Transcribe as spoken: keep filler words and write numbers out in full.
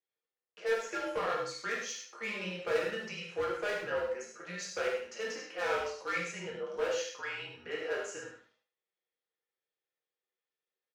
Catskill Farms' rich, creamy, vitamin D fortified milk is produced by contented cows grazing in the lush green mid-Hudson.